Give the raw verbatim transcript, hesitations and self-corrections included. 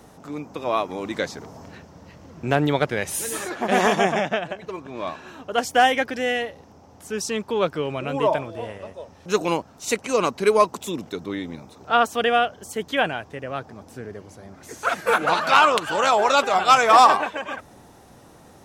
君とかはもう理解してる？何にも分かってないです三笘君は？私大学で通信工学を学んでいたので。じゃあこのセキュアなテレワークツールってどういう意味なんですか？あ、それはセキュアなテレワークのツールでございます。分かる、それは俺だって分かるよ